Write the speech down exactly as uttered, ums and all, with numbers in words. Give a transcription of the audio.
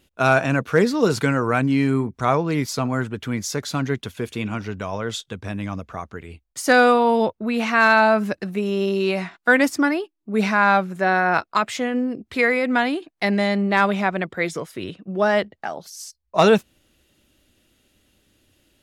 Uh, an appraisal is going to run you probably somewhere between six hundred dollars to fifteen hundred dollars, depending on the property. So we have the earnest money, we have the option period money, and then now we have an appraisal fee. What else? Other th-